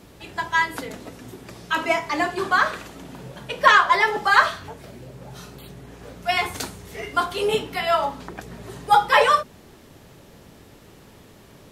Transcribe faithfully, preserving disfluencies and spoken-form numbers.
ng cancer. Abe, alam niyo ba? Ikaw, alam mo ba? Pwes, makinig kayo. Huwag kayo